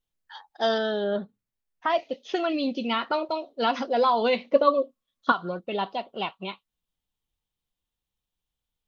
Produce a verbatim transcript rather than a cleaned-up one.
เออถ้าซึ่งมันมีจริงๆนะต้องต้องแล้วแล้วเราเว้ยก็ต้องขับรถไปรับจากแลบเนี้ย